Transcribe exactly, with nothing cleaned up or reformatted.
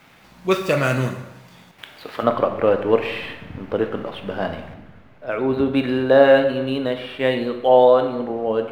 والثمانون. سوف نقرأ برواية ورش من طريق الأصبهاني. أعوذ بالله من الشيطان الرجيم.